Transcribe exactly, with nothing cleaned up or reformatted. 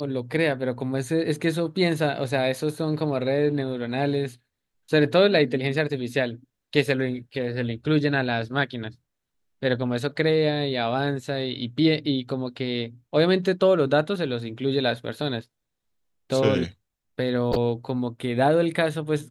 o lo crea, pero como es, es que eso piensa, o sea, esos son como redes neuronales, sobre todo la inteligencia artificial, que se lo, in- que se lo incluyen a las máquinas. Pero como eso crea y avanza y, y, pie, y como que, obviamente todos los datos se los incluye las personas, todo, Sí. pero como que dado el caso, pues